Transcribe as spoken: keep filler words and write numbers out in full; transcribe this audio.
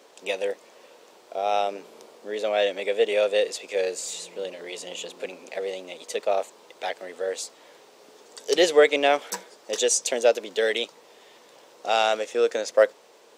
together. Um, the reason why I didn't make a video of it is because there's really no reason. It's just putting everything that you took off back in reverse. It is working now. It just turns out to be dirty. Um, if you look in the spark